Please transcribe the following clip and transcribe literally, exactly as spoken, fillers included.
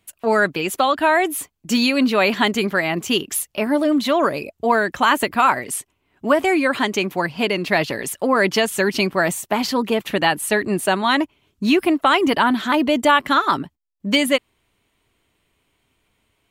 Or baseball cards? Do you enjoy hunting for antiques, heirloom jewelry, or classic cars? Whether you're hunting for hidden treasures or just searching for a special gift for that certain someone, you can find it on Hi Bid dot com. Visit